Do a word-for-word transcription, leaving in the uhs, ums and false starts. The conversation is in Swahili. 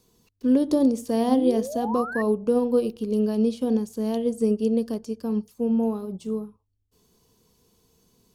Pluto ni sayari ya saba kwa udongo ikilinganishwa na sayari zingine katika mfumo wa jua.